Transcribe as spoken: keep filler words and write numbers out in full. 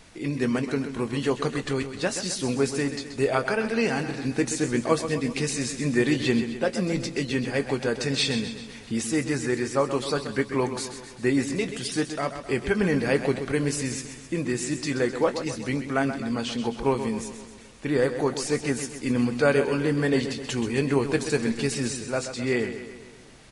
In the Manicaland provincial capital, Justice Songwe said there are currently one hundred thirty-seven outstanding cases in the region that need urgent High Court attention. He said as a result of such backlogs, there is need to set up a permanent High Court premises in the city like what is being planned in Masvingo province. Three High Court circuits in Mutare only managed to handle thirty-seven cases last year.